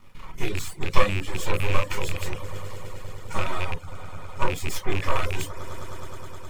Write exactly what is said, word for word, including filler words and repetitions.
is the dangers of electricity. Uh, obviously screwdrivers